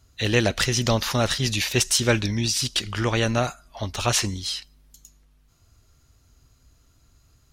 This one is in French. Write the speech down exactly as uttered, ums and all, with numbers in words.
Elle est la présidente fondatrice du festival de musique Gloriana en Dracénie.